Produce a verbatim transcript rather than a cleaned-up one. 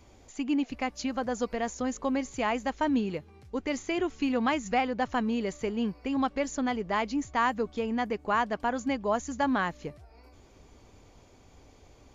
significativa das operações comerciais da família. O terceiro filho mais velho da família, Selim, tem uma personalidade instável que é inadequada para os negócios da máfia.